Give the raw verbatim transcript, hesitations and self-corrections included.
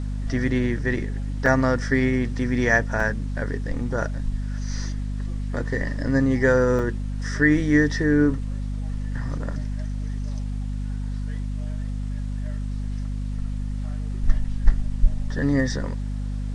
D V D, video, download free, D V D, iPad, everything. But okay, and then you go free YouTube. Hold on. It's in here somewhere.